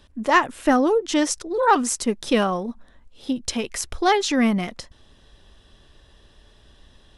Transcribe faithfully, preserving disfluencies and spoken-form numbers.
That fellow just loves to kill. He takes pleasure in it.